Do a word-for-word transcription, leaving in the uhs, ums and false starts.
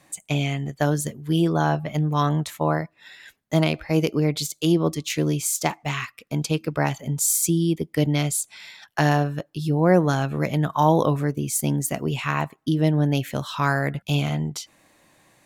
and those that we love and longed for. And I pray that we are just able to truly step back and take a breath and see the goodness of your love written all over these things that we have, even when they feel hard and